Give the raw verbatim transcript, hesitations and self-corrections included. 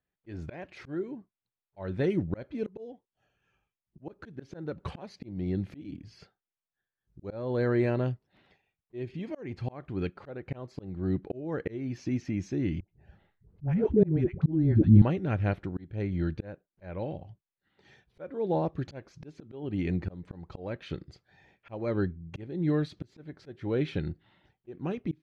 Is that true? Are they reputable? What could this end up costing me in fees? Well, Ariana, if you've already talked with a credit counseling group or a C C C, I hope they made it clear that you might not have to repay your debt at all. Federal law protects disability income from collections. However, given your specific situation, it might be